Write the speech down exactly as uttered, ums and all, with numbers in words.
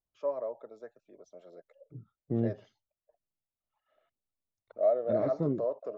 شهر اهو كده اذاكر فيه، بس مش هذاكر. مش مم. قادر. عارف انا حالة اصلا التوتر